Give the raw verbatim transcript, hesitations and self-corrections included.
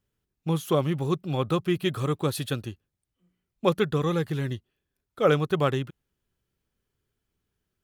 ମୋ ସ୍ୱାମୀ ବହୁତ ମଦ ପିଇକି ଘରକୁ ଆସିଚନ୍ତି । ମତେ ଡର ଲାଗିଲାଣି, କାଳେ ମତେ ବାଡ଼େଇବେ ।